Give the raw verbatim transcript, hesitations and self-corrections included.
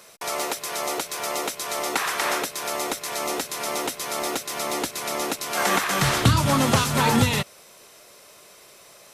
I wanna rock right now.